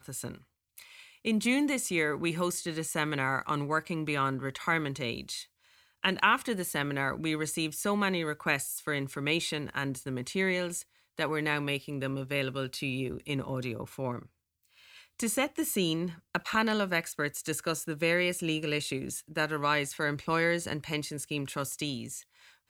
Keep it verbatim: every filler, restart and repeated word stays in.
Matheson. In June this year, we hosted a seminar on working beyond retirement age. And after the seminar, we received so many requests for information and the materials that we're now making them available to you in audio form. To set the scene, a panel of experts discuss the various legal issues that arise for employers and pension scheme trustees